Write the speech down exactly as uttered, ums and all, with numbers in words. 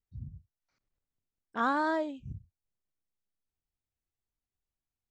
Ai,